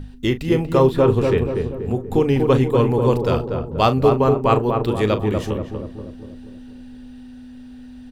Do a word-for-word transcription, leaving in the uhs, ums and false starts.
ATM কাউসার হোসেন, মুখ্য নির্বাহী কর্মকর্তা, বান্দরবান পার্বত্য জেলা পরিষদ।